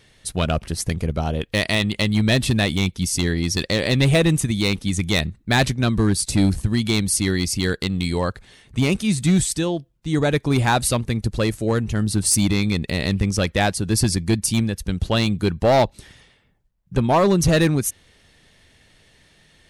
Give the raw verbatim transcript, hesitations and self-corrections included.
went up just thinking about it. And and you mentioned that Yankee series, and, and they head into the Yankees again. Magic number is two, three-game series here in New York. The Yankees do still theoretically have something to play for in terms of seeding and, and things like that, so this is a good team that's been playing good ball. The Marlins head in with